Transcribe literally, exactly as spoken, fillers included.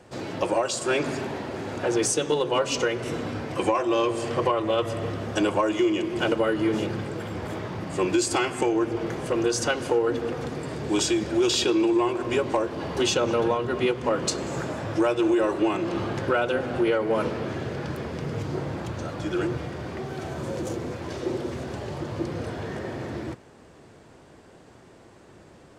of our strength, as a symbol of our strength, of our love, of our love, and of our union, and of our union. From this time forward, from this time forward, we shall, we shall no longer be apart. We shall no longer be apart. Rather, we are one. Rather, we are one. Do the ring.